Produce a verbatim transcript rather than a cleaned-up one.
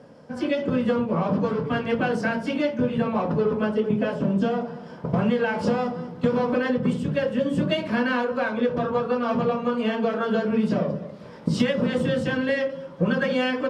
साँच्चीकै टुरिज्मको हबको रूपमा नेपाल साँच्चीकै टुरिज्म हबको रूपमा चाहिँ विकास हुन्छ भन्ने लाग्छ। त्यो भएको हुनाले विश्वका जुनसुकै खानाहरूको हामीले प्रवर्धन अवलम्बन यहाँ गर्न जरुरी छ। सेफ एसोसिएसनले हुन त यहाँको